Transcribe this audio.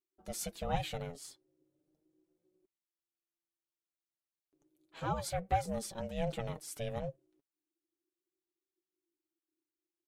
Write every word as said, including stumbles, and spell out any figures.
the situation is. How is your business on the internet, Stephen?